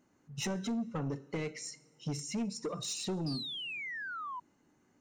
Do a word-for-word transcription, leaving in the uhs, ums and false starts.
Judging from the text, he seems to assume